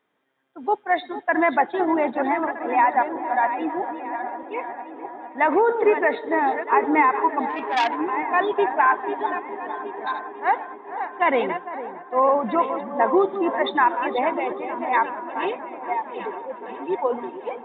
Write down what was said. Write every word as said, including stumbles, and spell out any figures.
तो वो प्रश्न उत्तर में बचे हुए जो है वो पहले आज आपको कराती हूँ। ठीक है, लघु उत्तरी प्रश्न आज मैं आपको कंप्लीट करा दूंगी, कल की क्लास में करेंगे। तो जो लघु उत्तरी प्रश्न आपके रह गए थे मैं आपको बोलूंगी।